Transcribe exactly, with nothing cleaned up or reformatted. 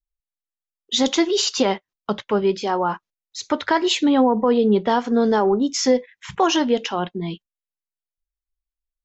Rzeczywiście — odpowiedziała. Spotkaliśmy ją oboje niedawno na ulicy w porze wieczornej.